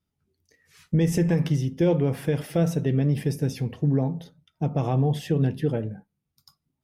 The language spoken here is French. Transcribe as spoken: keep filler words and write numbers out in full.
Mais cet inquisiteur doit faire face à des manifestations troublantes, apparemment surnaturelles.